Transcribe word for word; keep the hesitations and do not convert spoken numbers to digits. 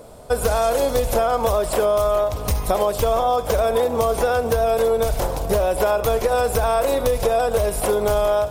ضرب تماشا تماشا کنین مازن درونه گذر به گذری به گلستونه